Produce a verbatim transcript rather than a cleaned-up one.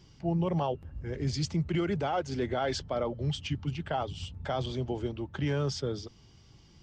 normal. É, existem prioridades legais para alguns tipos de casos. Casos envolvendo crianças,